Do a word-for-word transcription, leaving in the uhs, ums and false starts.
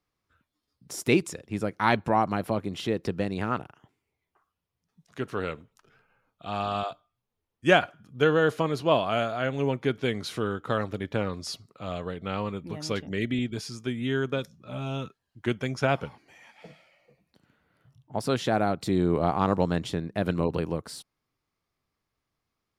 states it. He's like, I brought my fucking shit to Benihana. Good for him. Uh, yeah, they're very fun as well. I, I only want good things for Karl Anthony Towns uh, right now, and it yeah, looks like too. maybe this is the year that uh, good things happen. Oh, man. Also, shout out to uh, honorable mention, Evan Mobley looks